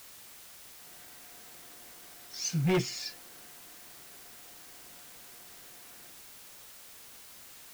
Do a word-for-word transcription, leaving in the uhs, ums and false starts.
Swiss